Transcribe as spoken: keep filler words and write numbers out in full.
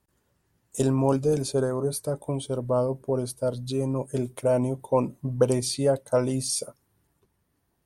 El molde del cerebro está conservado por estar lleno el cráneo con breccia caliza.